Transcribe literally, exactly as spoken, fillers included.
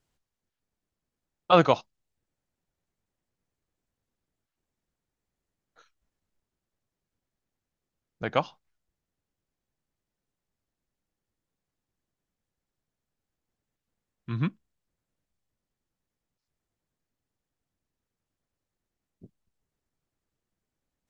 Ah d'accord. D'accord. Mhm.